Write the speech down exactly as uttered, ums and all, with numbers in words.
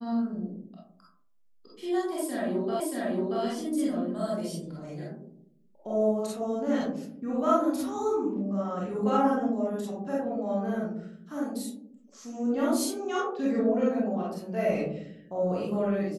필라테스나 요가 하신 지는 얼마나 되신 거예요? 어 저는 요가는 처음 뭔가 요가라는 거를 접해 본 거는 한 구 년, 십 년 되게 오래된 것 같은데 어 이거를